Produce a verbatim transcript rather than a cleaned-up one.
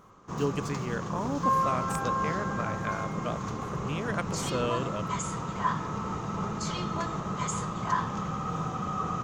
You'll get to hear all the thoughts that Aaron and I have about the premiere episode of